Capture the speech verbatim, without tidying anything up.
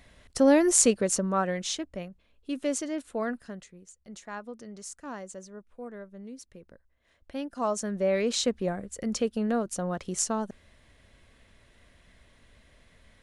To learn the secrets of modern shipping, he visited foreign countries and traveled in disguise as a reporter of a newspaper, paying calls on various shipyards and taking notes on what he saw there.